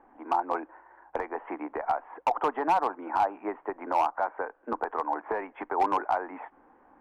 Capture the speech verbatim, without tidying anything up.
limanul regăsirii de azi. Octogenarul Mihai este din nou acasă, nu pe tronul țării, ci pe unul al